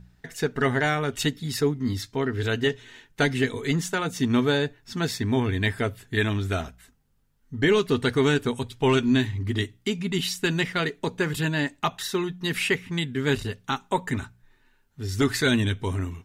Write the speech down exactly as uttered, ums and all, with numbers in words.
Akce prohrála třetí soudní spor v řadě, takže o instalaci nové jsme si mohli nechat jenom zdát. Bylo to takovéto odpoledne, kdy i když jste nechali otevřené absolutně všechny dveře a okna, vzduch se ani nepohnul.